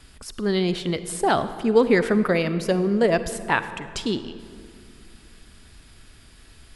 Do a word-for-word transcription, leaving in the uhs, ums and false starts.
Explanation itself you will hear from Graham's own lips after tea.